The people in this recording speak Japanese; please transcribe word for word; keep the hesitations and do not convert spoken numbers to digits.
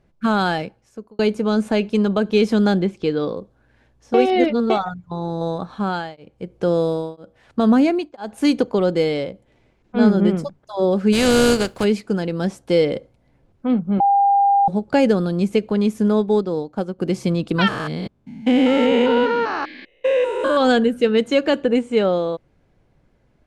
はい。そこが一番最近のバケーションなんですけど、そういうのは、あの、はい。えっと、まあ、マイアミって暑いところで、うなので、ちょっんうん。と冬が恋しくなりまして、うんうん。北海道のニセコにスノーボードを家族でしに行きましたね。へえ。そうなんですよ。めっちゃ良かったですよ。